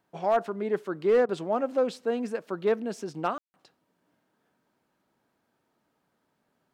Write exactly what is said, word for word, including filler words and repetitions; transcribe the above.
hard for me to forgive is one of those things that forgiveness is not.